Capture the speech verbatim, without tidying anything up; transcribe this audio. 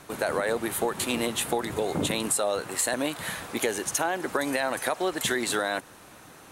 with that Ryobi fourteen inch forty volt chainsaw that they sent me, because it's time to bring down a couple of the trees around.